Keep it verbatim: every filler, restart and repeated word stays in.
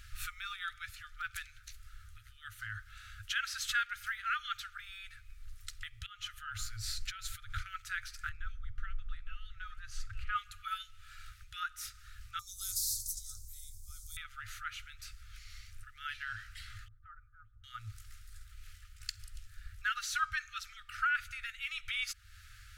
familiar with your weapon of warfare. Genesis chapter three, I want to read a bunch of verses just for the context. I know we probably all know this account well, but nonetheless, by way of refreshment, reminder, we'll start in verse one. Now the serpent was more crafty than any beast